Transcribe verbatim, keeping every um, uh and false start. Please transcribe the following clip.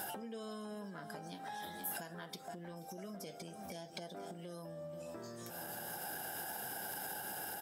Belum, makanya karena digulung-gulung jadi dadar gulung.